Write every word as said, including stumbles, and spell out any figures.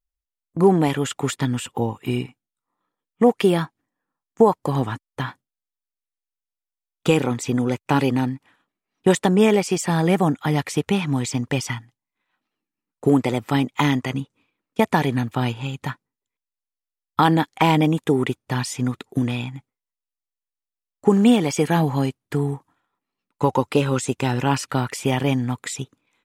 Gummeruskustannus Oy. Lukija Vuokko Hovatta. Kerron sinulle tarinan, josta mielesi saa levon ajaksi pehmoisen pesän. Kuuntele vain ääntäni ja tarinan vaiheita. Anna ääneni tuudittaa sinut uneen. Kun mielesi rauhoittuu, koko kehosi käy raskaaksi ja rennoksi,